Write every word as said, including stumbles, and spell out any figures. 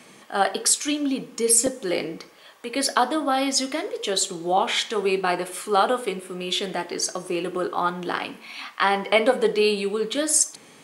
uh, extremely disciplined, because otherwise you can be just washed away by the flood of information that is available online, and end of the day you will just